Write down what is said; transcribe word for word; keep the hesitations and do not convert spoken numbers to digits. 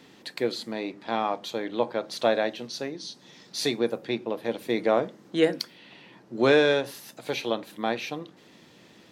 It gives me power to look at state agencies, see whether people have had a fair go. Yeah. With official information.